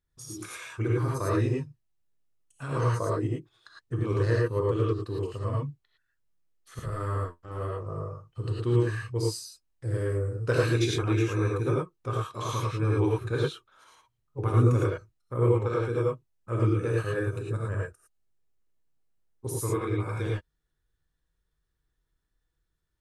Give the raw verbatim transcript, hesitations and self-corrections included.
وليه واحد صعيدي. أنا واحد صعيدي ابنه ده هيك هو بلد دكتور تمام. فالدكتور بص آه، دخل يكشف عليه شوية كده، تأخر شوية وهو في الكشف، وبعدين طلع. أول ما طلع كده قال له إيه حياتك ابنك مات. بص الراجل اللي